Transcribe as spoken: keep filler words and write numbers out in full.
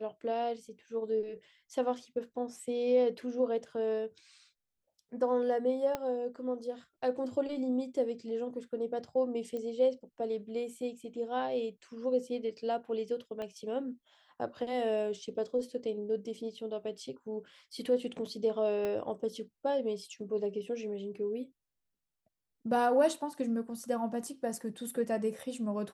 leur plat, j'essaie toujours de savoir ce qu'ils peuvent penser, toujours être euh, dans la meilleure, euh, comment dire, à contrôler limite avec les gens que je connais pas trop, mes faits et gestes pour pas les blesser, et cetera. Et toujours essayer d'être là pour les autres au maximum. Après, euh, je sais pas trop si toi tu as une autre définition d'empathique ou si toi tu te considères euh, empathique ou pas, mais si tu me poses la question, j'imagine que oui. Bah ouais, je pense que je me considère empathique parce que tout ce que tu as décrit, je me retrouve